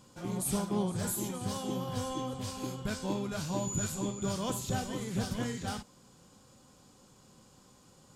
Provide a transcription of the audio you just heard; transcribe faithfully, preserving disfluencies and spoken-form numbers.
عیسامون شد به قول حافظ درست شبیه پیغمبر